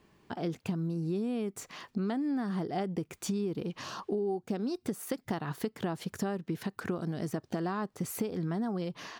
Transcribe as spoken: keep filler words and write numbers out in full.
الكميات منا هالقد كتيرة. وكمية السكر على فكرة في كتار بيفكروا أنه إذا ابتلعت السائل المنوي